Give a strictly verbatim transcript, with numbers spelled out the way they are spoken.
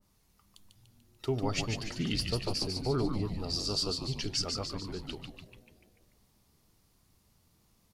Tu właśnie tkwi istota symbolu i jedna z zasadniczych zagadek bytu.